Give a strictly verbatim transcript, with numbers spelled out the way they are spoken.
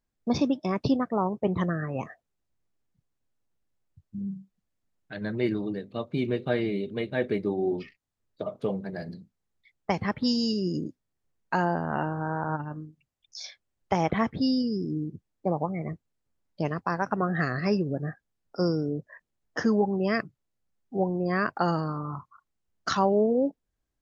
ไม่ใช่บิ๊กแอดที่นักร้องเป็นทนายอ่ะอืมอันนั้นไม่รู้เลยเพราะพี่ไม่ค่อยไม่ค่อยไปดูเจาะจงขนาดนั้นแต่ถ้าพี่เอ่อแต่ถ้าพี่จะบอกว่าไงนะเดี๋ยวนะปาก็กำลังหาให้อยู่อะนะเออคือวงเนี้ยวงเนี้ยเออเขา